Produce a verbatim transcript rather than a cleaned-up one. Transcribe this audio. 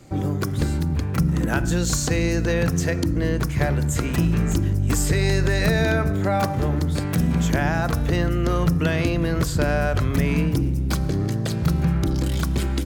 And I just say they're technicalities. You say they're problems. Try to pin the blame inside of me.